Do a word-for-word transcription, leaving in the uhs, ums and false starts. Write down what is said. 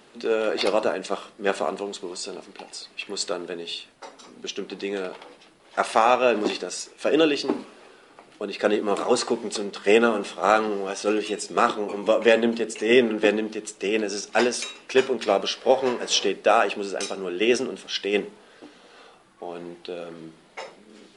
Und, äh, ich erwarte einfach mehr Verantwortungsbewusstsein auf dem Platz. Ich muss dann, wenn ich bestimmte Dinge erfahre, muss ich das verinnerlichen. Und ich kann nicht immer rausgucken zum Trainer und fragen, was soll ich jetzt machen und wer nimmt jetzt den und wer nimmt jetzt den. Es ist alles klipp und klar besprochen, es steht da, ich muss es einfach nur lesen und verstehen. Und ähm,